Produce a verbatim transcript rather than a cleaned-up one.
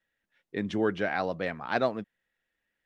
in Georgia, Alabama. I don't